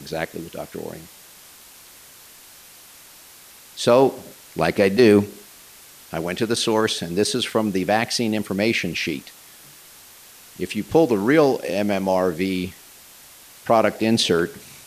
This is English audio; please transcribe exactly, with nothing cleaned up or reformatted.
exactly with Doctor Orion. So, like I do, I went to the source, and this is from the vaccine information sheet. If you pull the real M M R V product insert,